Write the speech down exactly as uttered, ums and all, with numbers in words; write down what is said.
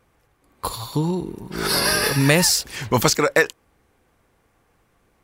Mads. Hvorfor skal du alt